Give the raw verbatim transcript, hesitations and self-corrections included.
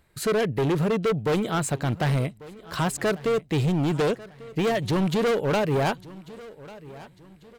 ᱩᱥᱟᱹᱨᱟ ᱰᱮᱞᱤᱵᱷᱟᱨᱤ ᱫᱚ ᱵᱟᱹᱧ ᱟᱸᱥ ᱟᱠᱟᱱ ᱛᱟᱦᱮᱸ, ᱠᱷᱟᱥ ᱠᱟᱨᱛᱮ ᱛᱮᱦᱮᱧ ᱧᱤᱫᱟᱹ ᱨᱮᱭᱟᱜ ᱡᱚᱢᱡᱤᱨᱟᱹᱣ ᱚᱲᱟᱜ ᱨᱮᱭᱟᱜ